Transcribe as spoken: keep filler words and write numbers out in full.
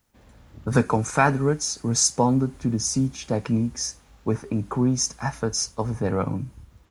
The Confederates responded to the siege techniques with increased efforts of their own.